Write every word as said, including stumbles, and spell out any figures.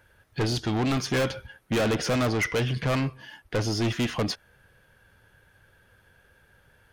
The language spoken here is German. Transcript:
Es ist bewundernswert, wie Alexander so sprechen kann, dass es sich wie Franz